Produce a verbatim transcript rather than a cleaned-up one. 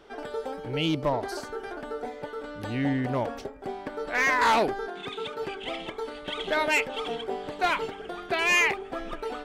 Me, boss. You not. Ow! Stop it! Stop! Stop it!